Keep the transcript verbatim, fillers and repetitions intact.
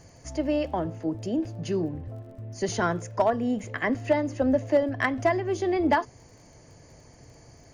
passed away on fourteenth June. Sushant's colleagues and friends from the film and television industry